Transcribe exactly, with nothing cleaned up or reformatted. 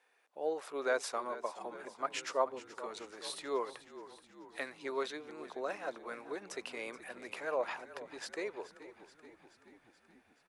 All through that summer Pahom had much trouble because of the steward, and he was even glad when winter came and the cattle had to be stabled.